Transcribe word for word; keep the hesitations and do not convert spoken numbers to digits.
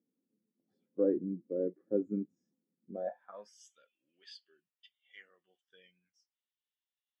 frightened by a presence in my house that whispered terrible things.